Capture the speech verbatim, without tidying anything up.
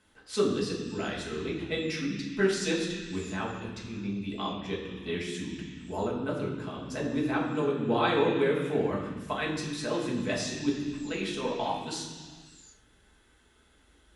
Solicit, rise early, entreat, persist, without attaining the object of their suit, while another comes, and without knowing why or wherefore, finds himself invested with place or office